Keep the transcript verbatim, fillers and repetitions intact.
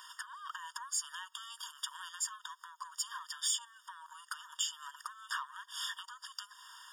咁誒當時咧，機聽總會咧收到報告之後，就宣佈會舉行全民公投咧，嚟到決定